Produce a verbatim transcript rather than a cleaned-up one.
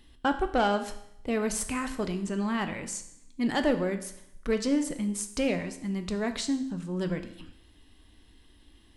Up above, there were scaffoldings and ladders. In other words, bridges and stairs in the direction of liberty.